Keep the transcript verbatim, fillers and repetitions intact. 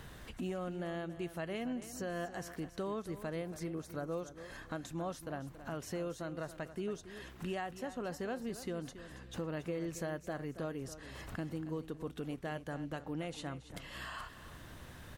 i on eh, diferents eh, escriptors, diferents il·lustradors ens mostren els seus respectius viatges o les seves visions sobre aquells eh, territoris que han tingut oportunitat eh, de conèixer.